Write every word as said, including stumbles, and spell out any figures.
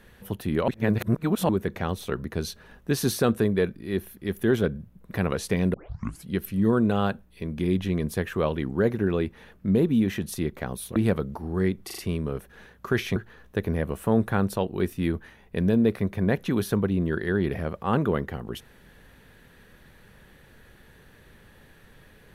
to you and get with a counselor, because this is something that if if there's a kind of a standoff, if you're not engaging in sexuality regularly, maybe you should see a counselor. We have a great team of Christians that can have a phone consult with you, and then they can connect you with somebody in your area to have ongoing conversations.